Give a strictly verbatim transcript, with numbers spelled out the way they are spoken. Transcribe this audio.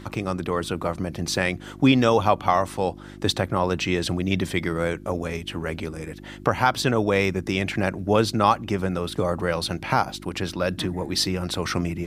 knocking on the doors of government and saying, we know how powerful this technology is and we need to figure out a way to regulate it. Perhaps in a way that the internet was not given those guardrails in past, which has led to what we see on social media.